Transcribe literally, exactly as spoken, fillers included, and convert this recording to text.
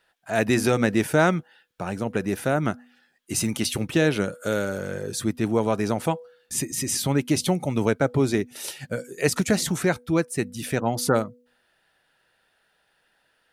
à des hommes, à des femmes, par exemple à des femmes, et c'est une question piège, euh, souhaitez-vous avoir des enfants ? c'est, c'est, Ce sont des questions qu'on ne devrait pas poser. Euh, est-ce que tu as souffert, toi, de cette différence ?